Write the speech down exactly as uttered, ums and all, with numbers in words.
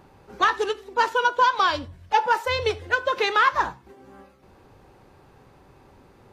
quatro litros tu passou na tua mãe. Eu passei em mim. Eu tô queimada?